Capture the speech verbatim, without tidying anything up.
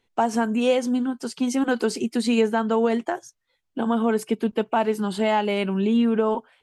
pasan diez minutos, quince minutos y tú sigues dando vueltas, lo mejor es que tú te pares, no sé, a leer un libro,